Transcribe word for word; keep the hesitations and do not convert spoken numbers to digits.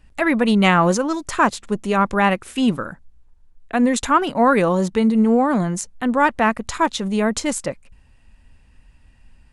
Everybody now is a little touched with the operatic fever. And there's Tommy Oriole has been to New Orleans and brought back a touch of the artistic.